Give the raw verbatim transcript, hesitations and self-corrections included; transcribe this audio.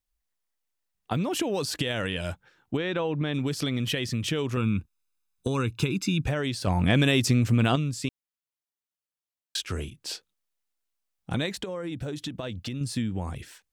I'm not sure what's scarier, weird old men whistling and chasing children, or a Katy Perry song emanating from an unseen street. Our next story posted by Ginsu Wife.